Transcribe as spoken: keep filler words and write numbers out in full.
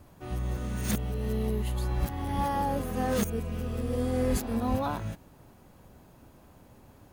You know what?